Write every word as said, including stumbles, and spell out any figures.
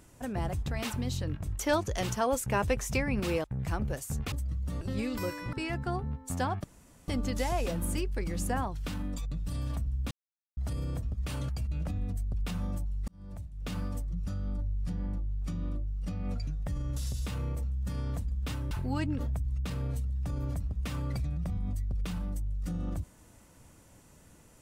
automatic transmission, tilt and telescopic steering wheel, compass. You look vehicle? Stop in today and see for yourself. Wouldn't